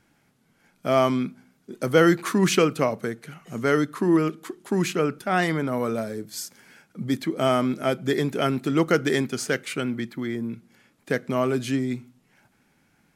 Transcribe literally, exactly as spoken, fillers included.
Um, a very crucial topic, a very cruel, cr- crucial time in our lives, between, um, at the inter- and to look at the intersection between technology